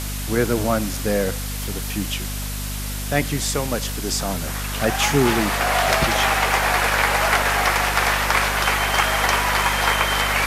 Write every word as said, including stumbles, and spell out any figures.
we're the ones there for the future. Thank you so much for this honor. I truly appreciate it.